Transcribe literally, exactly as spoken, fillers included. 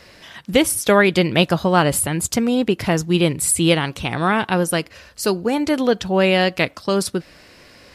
This story didn't make a whole lot of sense to me because we didn't see it on camera. I was like, so when did LaToya get close with